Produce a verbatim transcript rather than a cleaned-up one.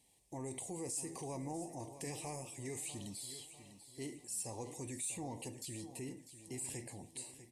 On le trouve assez couramment en terrariophilie, et sa reproduction en captivité est fréquente.